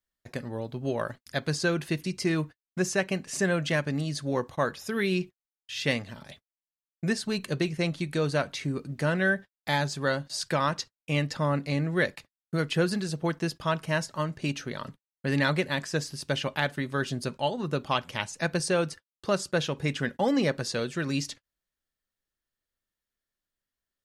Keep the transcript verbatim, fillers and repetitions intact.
Second World War, Episode fifty-two, The Second Sino-Japanese War Part three, Shanghai. This week, a big thank you goes out to Gunnar, Azra, Scott, Anton, and Rick, who have chosen to support this podcast on Patreon, where they now get access to special ad-free versions of all of the podcast episodes, plus special patron-only episodes released